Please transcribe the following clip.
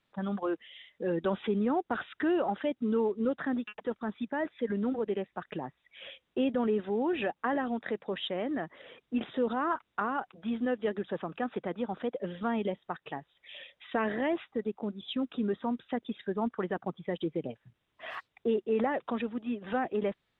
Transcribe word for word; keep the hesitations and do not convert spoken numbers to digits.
un nombre euh, d'enseignants parce que en fait nos, notre indicateur principal c'est le nombre d'élèves par classe. Et dans les Vosges, à la rentrée prochaine, il sera à dix-neuf virgule soixante-quinze, c'est-à-dire en fait vingt élèves par classe. Ça reste des conditions qui me semblent satisfaisantes pour les apprentissages des élèves. Et, et là, quand je vous dis vingt élèves